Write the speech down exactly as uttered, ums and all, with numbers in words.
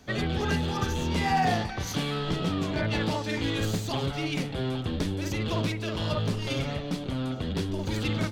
Les problèmes dans le ciel. Tu as bien tenté une sortie, mais ils t'ont vite repris. Ton fusil peut